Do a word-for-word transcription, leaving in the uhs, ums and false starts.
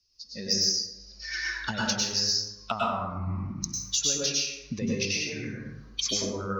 is I just um, switch the shader for